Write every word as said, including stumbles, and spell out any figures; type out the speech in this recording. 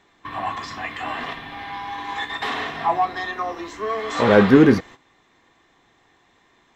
Oh, this night gone. I want men in all these rooms. Oh, that dude is